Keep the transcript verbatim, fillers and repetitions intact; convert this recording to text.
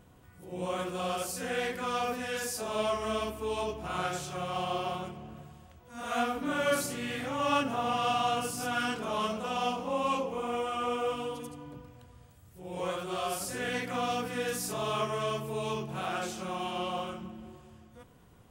For the sake of his sorrowful passion, have mercy on us and on the whole world. For the sake of his sorrowful passion,